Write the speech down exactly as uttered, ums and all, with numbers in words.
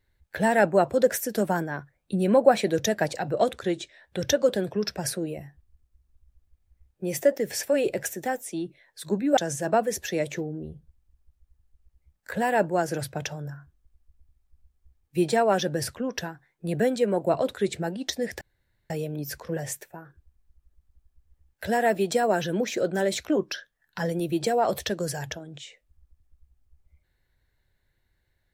Klara była podekscytowana i nie mogła się doczekać, aby odkryć, do czego ten klucz pasuje. Niestety w swojej ekscytacji zgubiła czas zabawy z przyjaciółmi. Klara była zrozpaczona. Wiedziała, że bez klucza nie będzie mogła odkryć magicznych tajemnic królestwa. Klara wiedziała, że musi odnaleźć klucz, ale nie wiedziała, od czego zacząć.